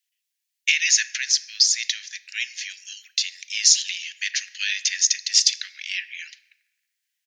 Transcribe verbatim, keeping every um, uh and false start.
It is a principal seat of the Greenville-Moulton-Easley Metropolitan Statistical Area.